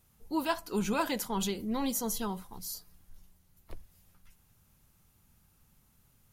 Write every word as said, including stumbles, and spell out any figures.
Ouverte aux joueurs étrangers non licenciés en France.